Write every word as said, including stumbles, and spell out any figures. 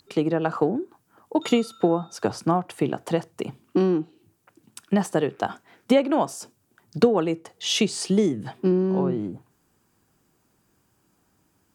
lycklig relation. Och kryss på ska snart fylla trettio. Mm. Nästa ruta. Diagnos. Dåligt kyssliv. Mm. Oj.